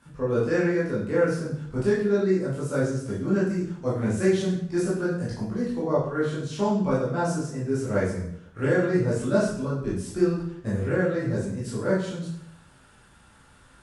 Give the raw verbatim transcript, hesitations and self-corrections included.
Proletariat and Garrison particularly emphasizes the unity, organization, discipline, and complete cooperation shown by the masses in this rising. Rarely has less blood been spilled, and rarely has an insurrection